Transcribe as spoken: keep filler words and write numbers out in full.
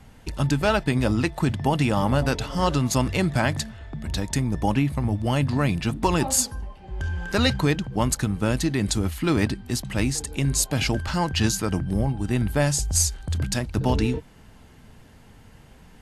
are developing a liquid body armor that hardens on impact, protecting the body from a wide range of bullets. The liquid, once converted into a fluid, is placed in special pouches that are worn within vests to protect the body